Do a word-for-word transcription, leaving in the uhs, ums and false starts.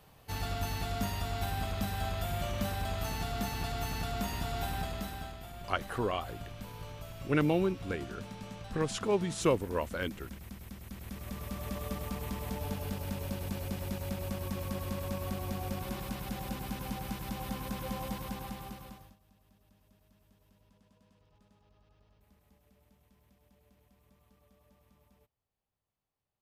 I cried, when a moment later, Praskovy Sovorov entered.